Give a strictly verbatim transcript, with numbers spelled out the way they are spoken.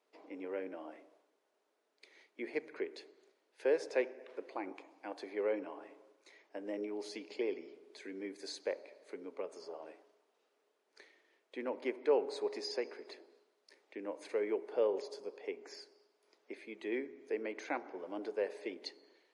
in your own eye. You hypocrite, first take the plank out of your own eye, and then you will see clearly to remove the speck from your brother's eye. Do not give dogs what is sacred. Do not throw your pearls to the pigs. If you do, they may trample them under their feet